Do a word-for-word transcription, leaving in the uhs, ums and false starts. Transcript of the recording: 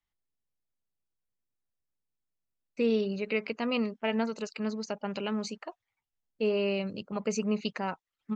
Sí, yo creo que también para nosotros que nos gusta tanto la música, eh, y como que significa